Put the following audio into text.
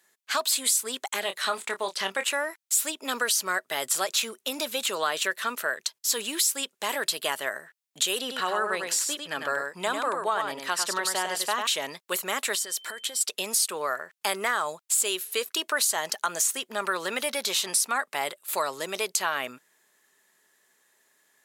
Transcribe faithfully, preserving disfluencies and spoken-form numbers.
Helps you sleep at a comfortable temperature? Sleep Number Smart Beds let you individualize your comfort, so you sleep better together. J D Power ranks Sleep Number number one in customer satisfaction with mattresses purchased in-store. And now, save fifty percent on the Sleep Number Limited Edition Smart Bed for a limited time.